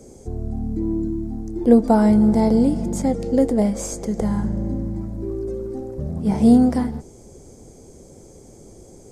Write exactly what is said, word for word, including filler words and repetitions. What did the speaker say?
luba endal lihtsalt lõdvestuda ja hingata